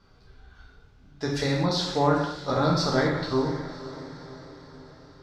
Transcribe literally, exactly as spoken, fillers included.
The famous fault runs right through